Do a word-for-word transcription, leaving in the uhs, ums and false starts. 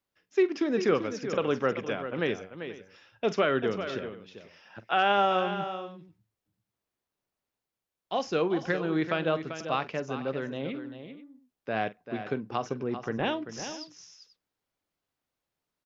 See, between the two of us, we totally broke it down. Amazing, amazing. That's why we're doing the show. Um, also, we apparently we find out that Spock has another name that we couldn't possibly pronounce.